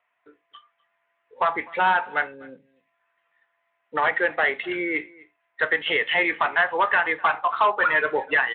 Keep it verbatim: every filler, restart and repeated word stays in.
ความผิดพลาดมันน้อยเกินไปที่จะเป็นเหตุให้รีฟันได้เพราะว่าการรีฟันต้องเข้าไปในระบบใหญ่